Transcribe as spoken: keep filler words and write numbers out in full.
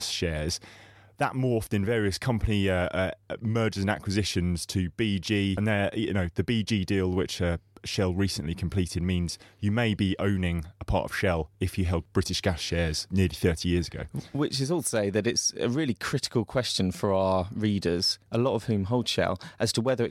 shares. That morphed in various company uh, uh, mergers and acquisitions to B G, and there, you know, the B G deal, which uh, Shell recently completed, means you may be owning a part of Shell if you held British Gas shares nearly thirty years ago. Which is all to say that it's a really critical question for our readers, a lot of whom hold Shell, as to whether it